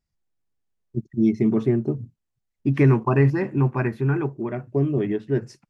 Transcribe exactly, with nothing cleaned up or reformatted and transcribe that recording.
Sí, cien por ciento. Y que no parece, no parece una locura cuando ellos lo, ex-